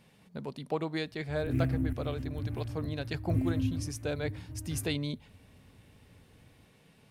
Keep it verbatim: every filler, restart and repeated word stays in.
nebo té podobě těch her, tak jak vypadaly ty multiplatformní na těch konkurenčních systémech z té stejné